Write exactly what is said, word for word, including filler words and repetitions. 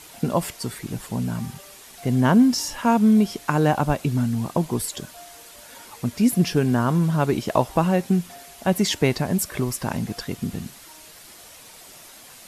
oft so viele Vornamen. Genannt haben mich alle aber immer nur Auguste. Und diesen schönen Namen habe ich auch behalten, als ich später ins Kloster eingetreten bin.